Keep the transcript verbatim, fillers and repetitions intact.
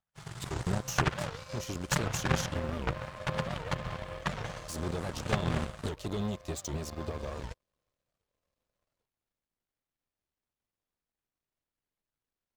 Młodszy, musisz być lepszy niż inni. Zbudować dom, jakiego nikt jeszcze nie zbudował.